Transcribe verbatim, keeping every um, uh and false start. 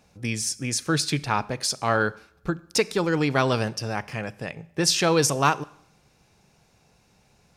These, these first two topics are particularly relevant to that kind of thing. This show is a lot